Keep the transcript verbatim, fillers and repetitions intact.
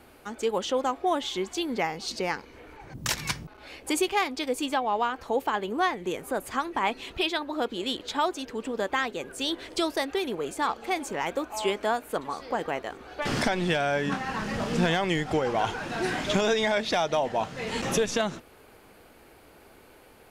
结果收到货时竟然是这样。 仔细看这个细胶娃娃，头发凌乱，脸色苍白，配上不合比例、超级突出的大眼睛，就算对你微笑，看起来都觉得怎么怪怪的。看起来很像女鬼吧？就是应该会吓到吧？就像。